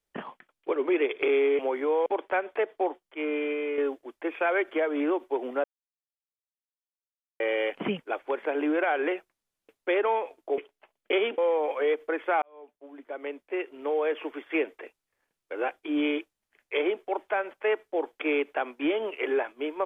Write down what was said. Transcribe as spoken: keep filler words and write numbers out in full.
Bueno, mire, eh, como yo, importante porque usted sabe que ha habido pues una eh, sí. las fuerzas liberales, pero como es expresado públicamente no es suficiente, ¿verdad? Y es importante porque también en las mismas